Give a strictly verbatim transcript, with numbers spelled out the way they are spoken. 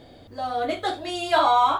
เหรอในตึกมีหรอ